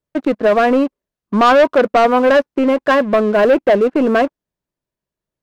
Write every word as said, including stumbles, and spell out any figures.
चित्रवाणी माळो करपा वांगडाच तिणें कांय बंगाली टेलिफिल्मांय